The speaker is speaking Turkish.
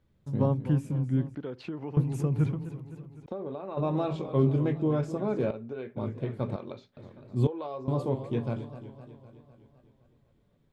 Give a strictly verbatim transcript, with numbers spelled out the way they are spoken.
One Piece'in büyük bir açığı bulundu sanırım. Tabii lan, adamlar öldürmekle uğraşsalar ya direktman tek atarlar. Zorla ağzına sok yeter.